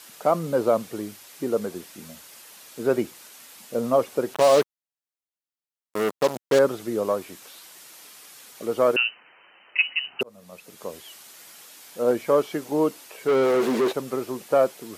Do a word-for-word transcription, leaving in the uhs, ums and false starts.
camp més ampli i la medicina. És a dir, el nostre cos són éssers biològics. Aleshores, el nostre cos. Això ha sigut, eh, diguéssim, resultat,